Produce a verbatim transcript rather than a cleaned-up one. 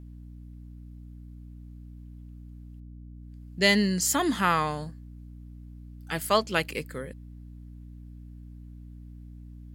Then somehow I felt like Icarus.